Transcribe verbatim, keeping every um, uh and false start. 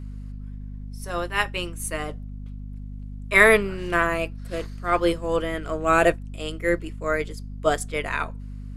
So with that being said, Aaron and I could probably hold in a lot of anger before I just busted out.